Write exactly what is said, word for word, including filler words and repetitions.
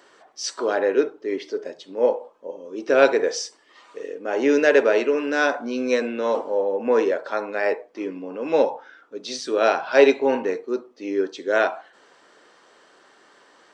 救われるという人たちもいたわけです。まあ言うなればいろんな人間の思いや考えっていうものも実は入り込んでいくっていう余地が